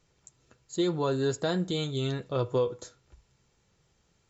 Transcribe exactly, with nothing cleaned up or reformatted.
She was standing in a boat.